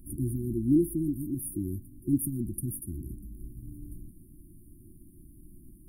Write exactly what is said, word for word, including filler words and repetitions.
to provide a uniform atmosphere inside the test chamber.